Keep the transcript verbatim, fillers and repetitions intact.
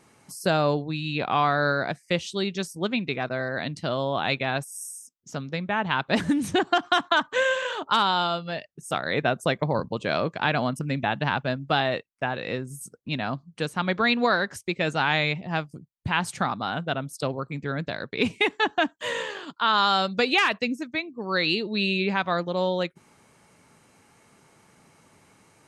So we are officially just living together until, I guess, something bad happens. um, sorry, that's like a horrible joke. I don't want something bad to happen, but that is, you know, just how my brain works because I have past trauma that I'm still working through in therapy. um, but yeah, things have been great. We have our little like